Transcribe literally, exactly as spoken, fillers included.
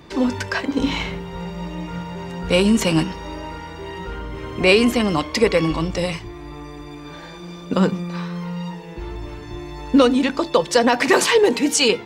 어떡하니? 내 인생은 내 인생은 어떻게 되는 건데? 넌, 넌 잃을 것도 없잖아. 그냥 살면 되지.